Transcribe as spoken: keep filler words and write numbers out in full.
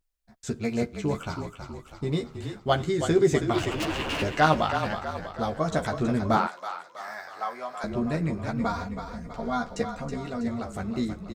ศึกเล็กๆชั่วคราวทีนี้วันที่ซื้อไปสิบบาทเหลือเก้าบาทเราก็จะขาดทุนหนึ่งบาทเรายอมขาดทุนได้ หนึ่งพัน บาทเพราะว่าเจ็บเท่านี้เรายังหลับฝันดี